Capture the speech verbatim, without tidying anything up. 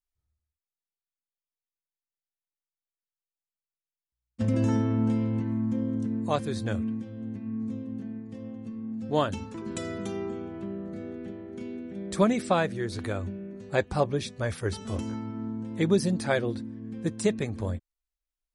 Author's note. one. twenty-five years ago, I published my first book. It was entitled The Tipping Point,